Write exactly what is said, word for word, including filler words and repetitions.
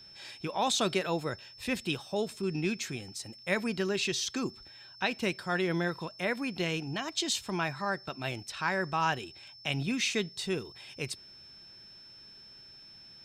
You'll also get over fifty whole food nutrients in every delicious scoop. I take Cardio Miracle every day, not just for my heart, but my entire body. And you should too. It's